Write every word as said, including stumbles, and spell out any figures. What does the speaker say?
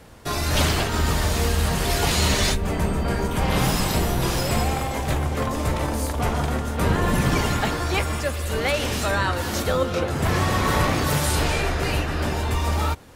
For our children.